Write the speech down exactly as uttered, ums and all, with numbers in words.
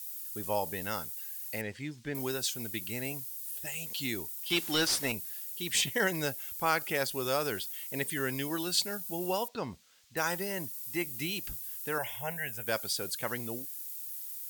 we've all been on. And if you've been with us from the beginning, thank you. Keep listening. Keep sharing the podcast with others. And if you're a newer listener, well, welcome. Dive in. Dig deep. There are hundreds of episodes covering the